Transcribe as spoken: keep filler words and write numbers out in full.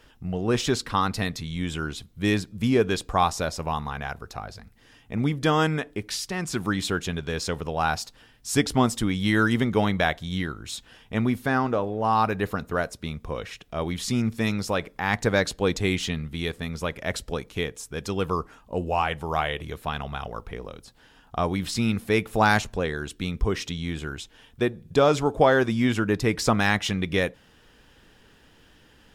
malicious content to users vis- via this process of online advertising. And we've done extensive research into this over the last six months to a year, even going back years. And we've found a lot of different threats being pushed. Uh, we've seen things like active exploitation via things like exploit kits that deliver a wide variety of final malware payloads. Uh, we've seen fake flash players being pushed to users that does require the user to take some action to get